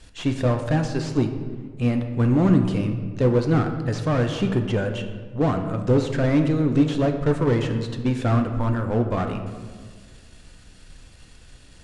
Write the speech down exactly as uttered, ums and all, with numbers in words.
She fell fast asleep, and when morning came, there was not, as far as she could judge, one of those triangular leech-like perforations to be found upon her whole body.